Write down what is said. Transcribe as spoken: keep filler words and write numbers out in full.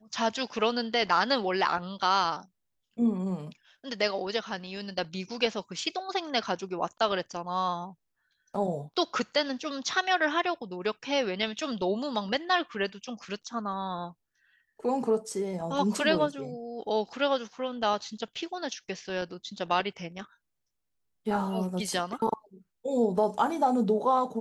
자주 그러는데 나는 원래 안 가. 응, 응. 근데 내가 어제 간 이유는 나 미국에서 그 시동생네 가족이 왔다 그랬잖아. 어, 또 그때는 좀 참여를 하려고 노력해. 왜냐면 좀 너무 막 맨날 그래도 좀 그렇잖아. 그건 그렇지. 어, 아, 눈치 보이지. 그래가지고, 어, 그래가지고 그런데 아, 진짜 피곤해 죽겠어요. 너 진짜 말이 되냐? 야, 너무 나 웃기지 진짜, 않아? 어, 나, 아니, 나는 너가